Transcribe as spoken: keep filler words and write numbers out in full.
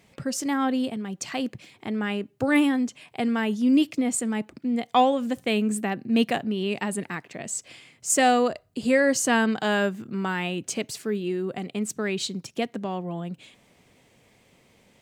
personality and my type and my brand and my uniqueness and my all of the things that make up me as an actress. So here are some of my tips for you and inspiration to get the ball rolling.